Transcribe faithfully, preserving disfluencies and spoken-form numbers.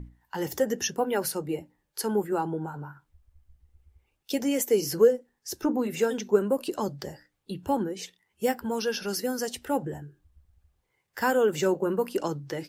ale wtedy przypomniał sobie, co mówiła mu mama. Kiedy jesteś zły, spróbuj wziąć głęboki oddech i pomyśl, jak możesz rozwiązać problem. Karol wziął głęboki oddech